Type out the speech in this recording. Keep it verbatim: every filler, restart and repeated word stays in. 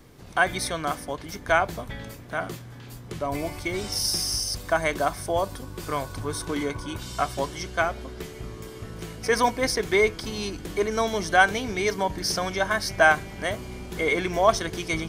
adicionar foto de capa, tá? Vou dar um OK, carregar foto, pronto, vou escolher aqui a foto de capa. Vocês vão perceber que ele não nos dá nem mesmo a opção de arrastar, né? Ele mostra aqui que a gente